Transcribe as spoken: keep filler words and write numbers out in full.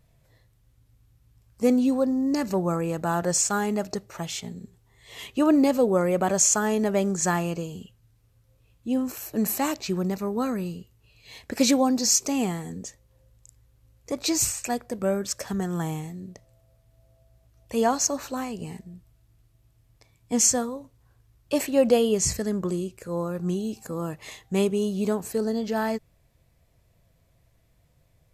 then you will never worry about a sign of depression. You will never worry about a sign of anxiety. You, in fact, you will never worry because you understand that just like the birds come and land, they also fly again. And so, if your day is feeling bleak or meek, or maybe you don't feel energized,